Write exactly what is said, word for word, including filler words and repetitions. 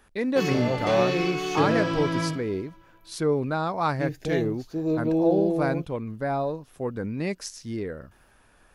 In the meantime, I had bought a slave, so now I have two, and all went on well for the next year.